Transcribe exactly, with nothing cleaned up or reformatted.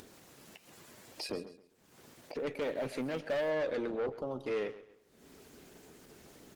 Sí. Es que al fin y al cabo el WoW como que